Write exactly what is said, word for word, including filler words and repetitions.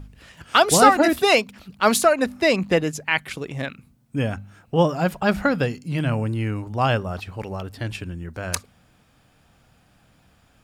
I'm well, starting heard... to think. I'm starting to think that it's actually him. Yeah. Well, I've I've heard that, you know, when you lie a lot, you hold a lot of tension in your back.